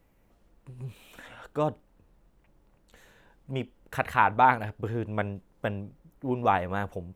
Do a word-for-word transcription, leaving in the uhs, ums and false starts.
ก็มีขาดขาดบ้างนะครับคือมันมันวุ่นวายมากผม